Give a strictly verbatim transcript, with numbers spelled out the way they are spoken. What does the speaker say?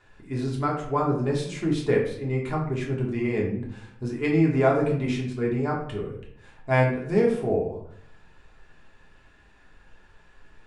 is as much one of the necessary steps in the accomplishment of the end as any of the other conditions leading up to it. And therefore,